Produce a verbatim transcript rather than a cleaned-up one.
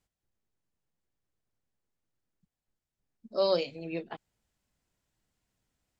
اه يعني بيبقى